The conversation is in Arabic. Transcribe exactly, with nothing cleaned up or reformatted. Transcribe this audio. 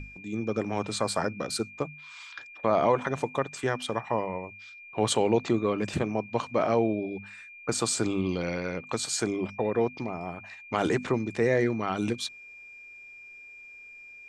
بدل ما هو تسع ساعات بقى ستة. فأول حاجة فكرت فيها بصراحة هو صولاتي وجولاتي في المطبخ بقى، وقصص ال قصص الحوارات مع مع الإبرون بتاعي ومع اللبس